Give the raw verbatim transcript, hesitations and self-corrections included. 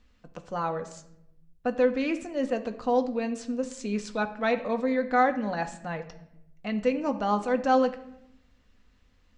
at the flowers. But the reason is that the cold winds from the sea swept right over your garden last night, and dingle bells are delicate.